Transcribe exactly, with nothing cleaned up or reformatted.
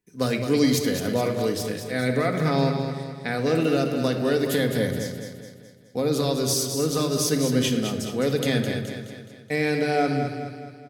like release day. I bought it release day, and I brought it home and I loaded it up. And like, where are the campaigns? What is all this? What is all this single mission nonsense? Where are the campaigns? And um,